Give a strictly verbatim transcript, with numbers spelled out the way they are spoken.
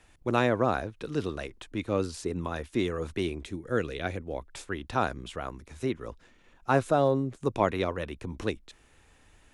When I arrived, a little late, because in my fear of being too early I had walked three times round the cathedral, I found the party already complete.